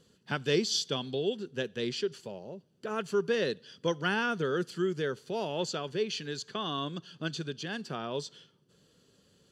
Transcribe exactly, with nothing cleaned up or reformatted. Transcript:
Have they stumbled that they should fall? God forbid. But rather, through their fall, salvation is come unto the Gentiles,